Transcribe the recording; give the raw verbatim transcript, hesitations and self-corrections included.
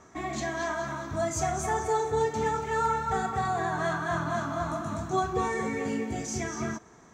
我潇洒走过条条大道，我对你的笑。